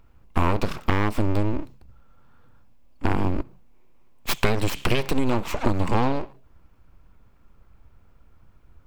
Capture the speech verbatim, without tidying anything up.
ouderavonden. Uh, speelde spreken nu nog een rol?